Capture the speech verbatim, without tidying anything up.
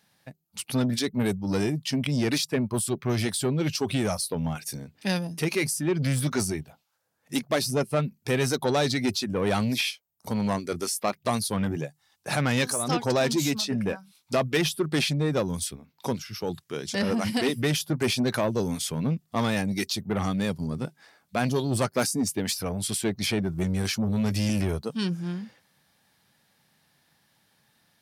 tutunabilecek mi Red Bull'la dedik. Çünkü yarış temposu projeksiyonları çok iyiydi Aston Martin'in. Evet. Tek eksileri düzlük hızıydı. İlk başta zaten Perez'e kolayca geçildi. O yanlış konumlandırdı starttan sonra bile. Hemen yakalandı, start kolayca geçildi. Ya. Daha beş tur peşindeydi Alonso'nun. Konuşmuş olduk böylece. beş tur peşinde kaldı Alonso'nun. Ama yani geçecek bir hamle yapılmadı. Bence o da uzaklaşsın istemiştir. Alonso sürekli şey dedi, benim yarışım onunla değil diyordu. Hı hı.